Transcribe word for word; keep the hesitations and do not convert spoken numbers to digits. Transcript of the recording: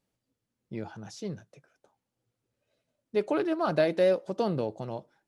いう話になってくると。で、これでまあ大体ほとんどこの